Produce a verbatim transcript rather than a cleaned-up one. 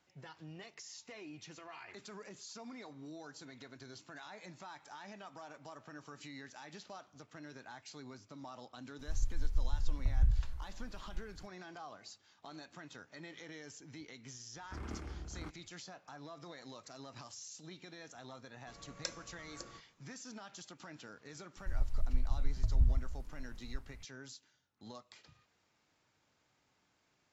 That next stage has arrived. It's, a, it's so many awards have been given to this printer. I, in fact, I had not brought a, bought a printer for a few years. I just bought the printer that actually was the model under this because it's the last one we had. I spent one hundred twenty-nine dollars on that printer, and it, it is the exact same feature set. I love the way it looks. I love how sleek it is. I love that it has two paper trays. This is not just a printer. Is it a printer? Of, I mean, obviously, it's a wonderful printer. Do your pictures look